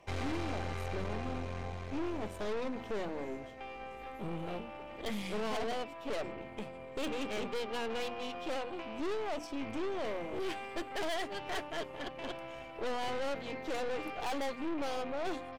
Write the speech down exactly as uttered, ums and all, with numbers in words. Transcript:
Yes, Mama. Yes, I am Kelly. Uh-huh. And I love Kelly. And didn't I name you Kelly? Yes, you did. Well, I love you, Kelly. I love you, Mama.